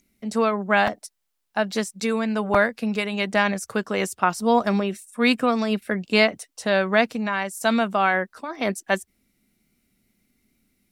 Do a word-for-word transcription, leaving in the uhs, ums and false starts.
into a rut of just doing the work and getting it done as quickly as possible. And we frequently forget to recognize some of our clients as